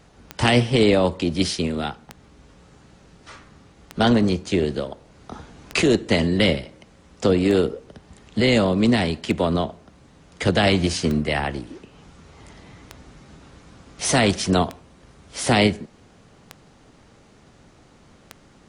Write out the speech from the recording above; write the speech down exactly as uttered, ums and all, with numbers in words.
太平洋沖地震はマグニチュード きゅうてんゼロ という例を見ない規模の巨大地震であり、被災地の被災